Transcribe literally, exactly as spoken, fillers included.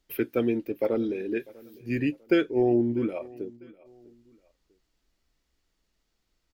perfettamente parallele, diritte o ondulate.